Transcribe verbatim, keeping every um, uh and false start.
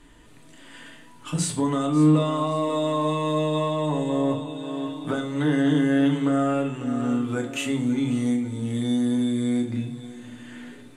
حسبنا الله و نعم الوکیل